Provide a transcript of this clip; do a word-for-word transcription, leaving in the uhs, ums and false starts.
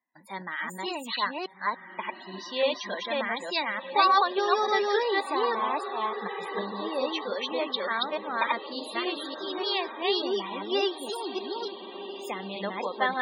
在麻线上，大皮靴扯着麻线，晃晃悠悠地坠下来。麻线越扯越长，大皮靴离地面越来越近。下面的伙伴们